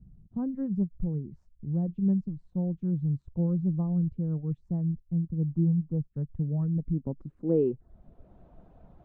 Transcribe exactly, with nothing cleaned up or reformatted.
Hundreds of police, regiments of soldiers, and scores of volunteers were sent into the doomed district to warn the people to flee.